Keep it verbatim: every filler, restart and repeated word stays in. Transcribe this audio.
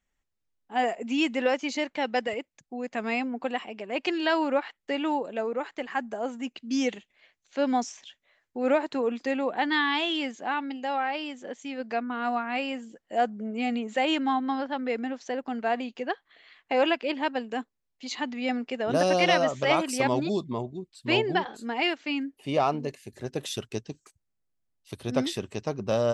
آه، دي دلوقتي شركة بدأت وتمام وكل حاجة، لكن لو رحت له لو رحت لحد قصدي كبير في مصر، ورحت وقلت له انا عايز اعمل ده وعايز اسيب الجامعة وعايز أد... يعني زي ما هم مثلا بيعملوا في سيليكون فالي كده، هيقولك ايه الهبل ده؟ مفيش حد بيعمل كده وانت لا لا فاكرها لا، بالساهل بالعكس، يا ابني. موجود موجود فين موجود. بقى؟ ما ايوه فين. في عندك فكرتك شركتك، فكرتك مم. شركتك ده